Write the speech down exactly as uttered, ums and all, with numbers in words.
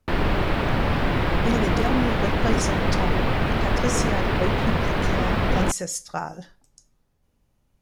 Il est le dernier représentant du patriciat républicain ancestral.